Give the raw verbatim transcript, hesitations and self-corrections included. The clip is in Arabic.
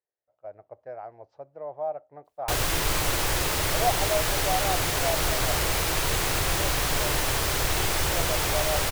نقطتين على المتصدر وفارق نقطة على روح على المباراة.